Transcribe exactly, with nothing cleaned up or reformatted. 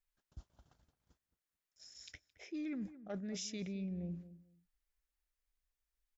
фильм односерийный